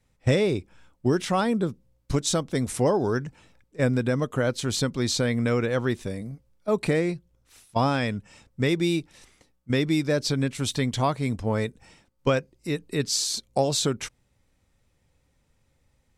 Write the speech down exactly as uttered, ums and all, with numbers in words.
hey, we're trying to put something forward, and the Democrats are simply saying no to everything. Okay, fine. Maybe maybe that's an interesting talking point, but it it's also true.